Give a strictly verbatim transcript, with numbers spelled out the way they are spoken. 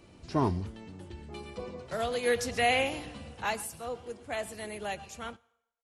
Trauma. Earlier today, I spoke with President-elect Trump.